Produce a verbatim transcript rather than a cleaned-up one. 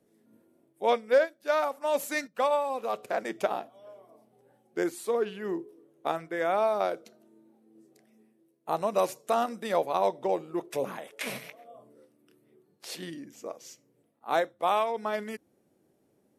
For nature have not seen God at any time. They saw you and they had an understanding of how God looked like. Jesus. I bow my knee.